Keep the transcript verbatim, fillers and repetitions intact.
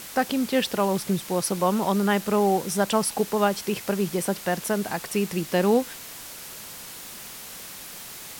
Takým tiež trolovským spôsobom. On najprv začal skupovať tých prvých desať percent akcií Twitteru.